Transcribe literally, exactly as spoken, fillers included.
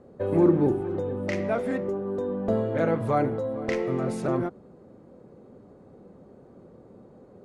Murbu, David, Eravan, Amasam.